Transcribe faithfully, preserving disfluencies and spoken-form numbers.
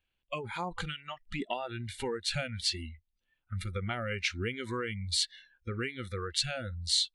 Oh, how can I not be ardent for eternity, and for the marriage ring of rings, the ring of the returns?